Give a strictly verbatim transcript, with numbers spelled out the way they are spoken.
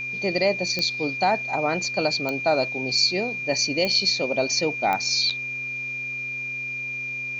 Té dret a ser escoltat abans que l'esmentada comissió decideixi sobre el seu cas.